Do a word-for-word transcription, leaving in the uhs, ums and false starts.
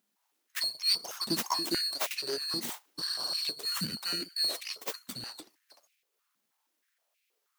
Das Ansehen des Geländes beschreibt die Idee nicht spektakulär.